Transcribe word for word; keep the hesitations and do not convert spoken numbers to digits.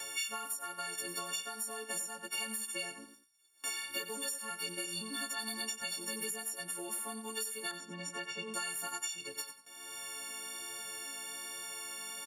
Schwarzarbeit in Deutschland soll besser bekämpft werden. Der Bundestag in Berlin hat einen entsprechenden Gesetzentwurf von Bundesfinanzminister Klingbeil verabschiedet.